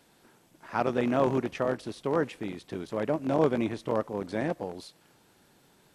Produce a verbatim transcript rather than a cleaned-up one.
how do they know who to charge the storage fees to? So I don't know of any historical examples